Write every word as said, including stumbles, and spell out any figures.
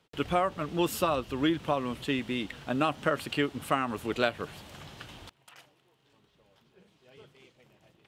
The department must solve the real problem of T B and not persecuting farmers with letters.